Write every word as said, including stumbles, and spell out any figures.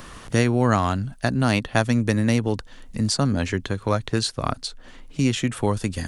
Day wore on. At night, having been enabled in some measure to collect his thoughts, he issued forth again.